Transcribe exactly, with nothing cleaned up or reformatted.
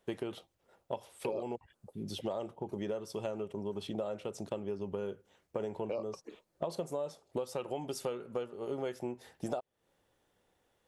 entwickelt. Auch für ja. Ono, sich mal angucke, wie der das so handelt und so, dass ich ihn da einschätzen kann, wie er so bei, bei den Kunden ja. ist. Aber ist ganz nice. Läufst halt rum, bis bei, bei irgendwelchen, die sind